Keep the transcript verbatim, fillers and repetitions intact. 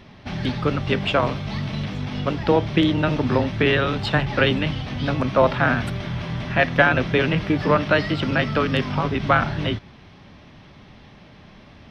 ពីគុណភាពខ្យល់បន្ទាប់ពីនឹងកំឡុងពេលឆេះព្រៃនេះនឹងបន្តថាហេតុការណ៍នៅពេលនេះគឺគ្រាន់តែជាចំណែកតូចនៃផលវិបាកនៃ